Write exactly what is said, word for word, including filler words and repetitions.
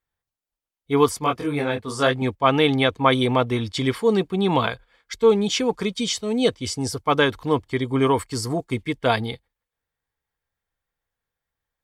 И вот смотрю я на эту заднюю панель не от моей модели телефона и понимаю, что ничего критичного нет, если не совпадают кнопки регулировки звука и питания.